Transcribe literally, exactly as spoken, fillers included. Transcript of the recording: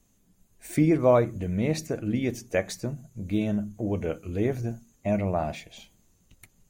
Fierwei de measte liedteksten geane oer de leafde en relaasjes.